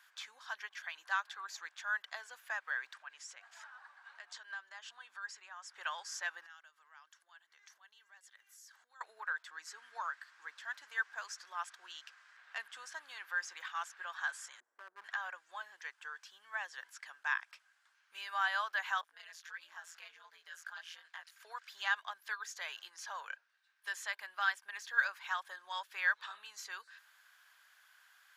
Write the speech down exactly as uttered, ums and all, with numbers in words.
two hundred trainee doctors returned as of February twenty-sixth. At Cheonnam National University Hospital, seven out of around one hundred twenty residents who were ordered to resume work returned to their post last week, and Joseon University Hospital has seen seven out of one hundred thirteen residents come back. Meanwhile, the Health Ministry has scheduled a discussion at four p.m. on Thursday in Seoul. The second Vice Minister of Health and Welfare, Park Min-soo,